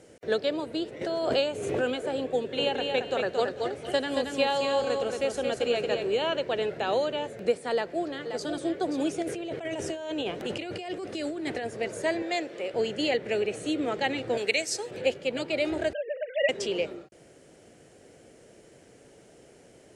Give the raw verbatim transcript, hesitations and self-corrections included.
Lo que hemos visto es promesas incumplidas respecto a recortes. Se han anunciado retrocesos en materia de gratuidad, de cuarenta horas, de sala cuna, que son asuntos muy sensibles para la ciudadanía. Y creo que algo que une transversalmente hoy día el progresismo acá en el Congreso es que no queremos retroceder a Chile.